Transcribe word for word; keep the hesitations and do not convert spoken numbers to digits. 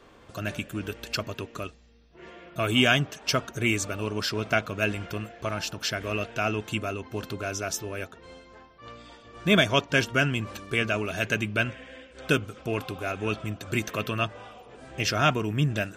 a neki küldött csapatokkal. A hiányt csak részben orvosolták a Wellington parancsnoksága alatt álló kiváló portugál zászlóaljak. Némely hadtestben, mint például a hetedikben, több portugál volt, mint brit katona, és a háború minden